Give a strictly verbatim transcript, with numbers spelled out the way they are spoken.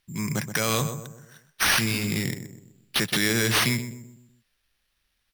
mercado, si se tuviera decir